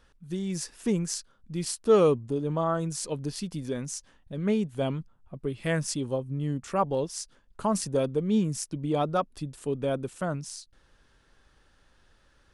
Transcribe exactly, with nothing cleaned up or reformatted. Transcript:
These things disturbed the minds of the citizens and made them, apprehensive of new troubles, consider the means to be adopted for their defense.